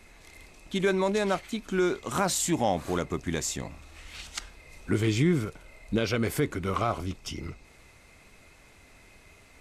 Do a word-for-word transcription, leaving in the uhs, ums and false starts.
qui lui a demandé un article rassurant pour la population. Le Vésuve n'a jamais fait que de rares victimes.